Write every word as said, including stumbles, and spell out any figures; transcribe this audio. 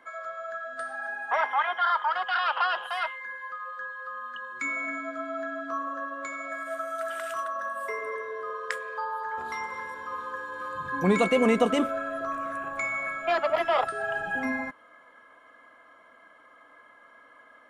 Sony terus, Sony terus, sos, sos. Monitor tim, monitor tim. Iya, monitor.